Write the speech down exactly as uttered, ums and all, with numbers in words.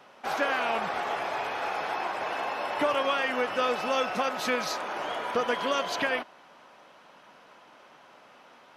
Down. Got away with those low punches, but the gloves came.